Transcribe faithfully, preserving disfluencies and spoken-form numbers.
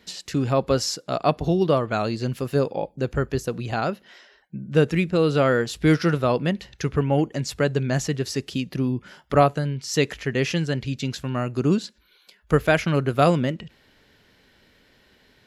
to help us uh, uphold our values and fulfill all the purpose that we have. The three pillars are spiritual development, to promote and spread the message of Sikhi through Purathan Sikh traditions and teachings from our gurus. Professional development,